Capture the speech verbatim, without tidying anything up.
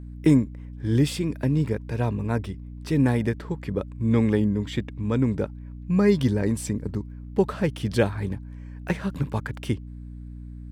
ꯏꯪ ꯂꯤꯁꯤꯡ ꯑꯅꯤꯒ ꯇꯔꯥꯃꯉꯥꯒꯤ ꯆꯦꯟꯅꯥꯏꯗ ꯊꯣꯛꯈꯤꯕ ꯅꯣꯡꯂꯩ-ꯅꯨꯡꯁꯤꯠ ꯃꯅꯨꯡꯗ ꯃꯩꯒꯤ ꯂꯥꯏꯟꯁꯤꯡ ꯑꯗꯨ ꯄꯣꯈꯥꯏꯈꯤꯗ꯭ꯔꯥ ꯍꯥꯏꯅ ꯑꯩꯍꯥꯛꯅ ꯄꯥꯈꯠꯈꯤ ꯫